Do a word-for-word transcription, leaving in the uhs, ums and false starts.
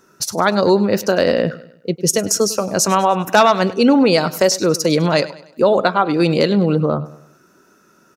restauranter åbne efter øh, et bestemt tidspunkt. Altså man var, der var man endnu mere fastlåst herhjemme, og i år, der har vi jo egentlig alle muligheder.